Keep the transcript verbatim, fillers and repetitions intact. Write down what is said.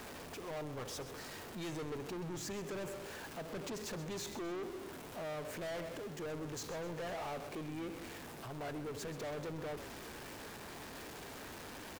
On WhatsApp, ये ज़रूर रखें। दूसरी तरफ अब पच्चीस छब्बीस को फ्लैट जो है वो डिस्काउंट है आपके लिए हमारी वेबसाइट जावा जम डॉट